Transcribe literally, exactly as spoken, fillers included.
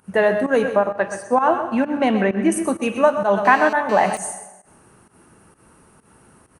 literatura hipertextual i un membre indiscutible del cànon anglès.